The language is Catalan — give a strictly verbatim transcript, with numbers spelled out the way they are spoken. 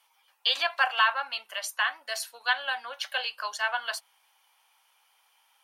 Ella parlava mentrestant, desfogant l'enuig que li causaven les